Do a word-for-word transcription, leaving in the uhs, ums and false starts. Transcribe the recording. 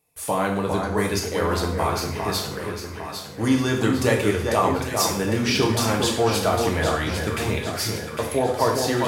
Find one of the greatest eras in boxing history. Relive their decade of dominance in the new Showtime sports documentary, The Kings, a four-part series